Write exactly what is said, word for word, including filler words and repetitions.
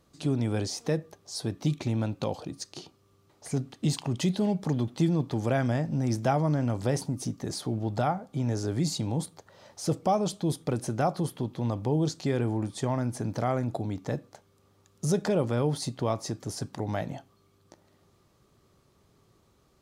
университет Свети Климент Охридски. След изключително продуктивното време на издаване на вестниците Свобода и Независимост, съвпадащо с председателството на Българския революционен централен комитет, за Каравелов ситуацията се променя.